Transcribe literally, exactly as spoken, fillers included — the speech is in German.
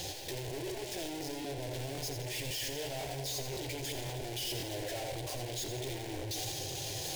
Den Fernsehen war damals viel schwerer als heute durch Nachrichten. Da bekommen wir zu den